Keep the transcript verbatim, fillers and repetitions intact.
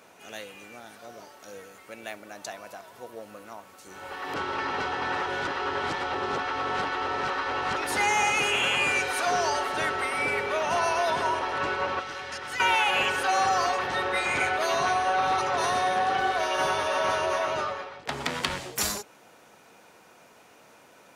อะไรอย่างนี้มากก็แบบเออเป็นแรงบันดาลใจมาจากพวกวงเมืองนอกที